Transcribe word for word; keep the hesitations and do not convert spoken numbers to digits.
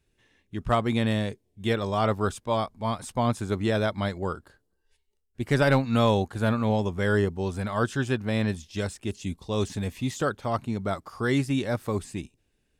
you're probably going to get a lot of resp- responses of, yeah, that might work. Because I don't know, because I don't know all the variables, and Archer's Advantage just gets you close. And if you start talking about crazy F O C,